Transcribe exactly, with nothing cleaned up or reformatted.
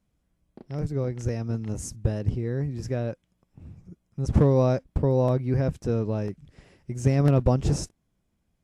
Now let's go examine this bed here. You just got in this prologue. Prologue, you have to like examine a bunch of st